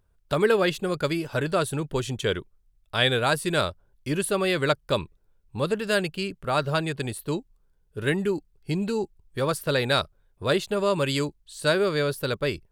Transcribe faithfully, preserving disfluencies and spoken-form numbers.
తమిళ వైష్ణవ కవి హరిదాసును పోషించారు, ఆయన రాసిన ఇరుసమయ విళక్కం మొదటిదానికి ప్రాధాన్యతనిస్తూ, రెండు హిందూ వ్యవస్థలైన వైష్ణవ మరియు శైవ వ్యవస్థలపై.